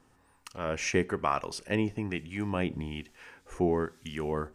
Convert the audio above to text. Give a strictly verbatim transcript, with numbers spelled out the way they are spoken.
uh, shaker bottles, anything that you might need for your